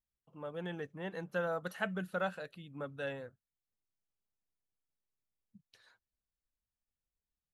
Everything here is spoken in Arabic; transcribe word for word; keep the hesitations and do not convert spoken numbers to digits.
ما بين الاتنين، انت بتحب الفراخ اكيد مبدئيا.